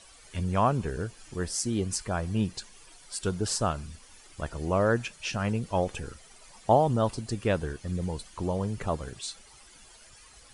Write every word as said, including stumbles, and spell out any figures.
And yonder, where sea and sky meet, stood the sun, like a large shining altar, all melted together in the most glowing colors.